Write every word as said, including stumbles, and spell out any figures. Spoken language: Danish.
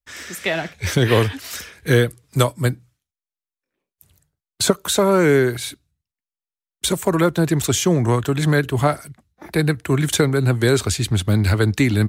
Det skal jeg nok. Det er godt. Øh, nå, men så, så, øh, så får du lavet den her demonstration. Du har, du har ligesom alt, du har, den, du har lige fortalt om den her hverdagsracisme, som man har været en del af